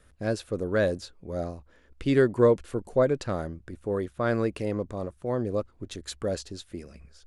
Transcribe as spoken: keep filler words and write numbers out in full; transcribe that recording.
As for the Reds, well, Peter groped for quite a time before he finally came upon a formula which expressed his feelings.